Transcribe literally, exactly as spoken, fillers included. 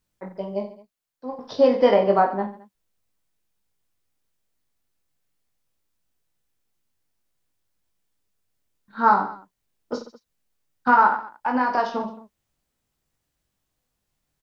काट देंगे तो खेलते रहेंगे बाद में। हाँ। उस हाँ, अनाथ आश्रम।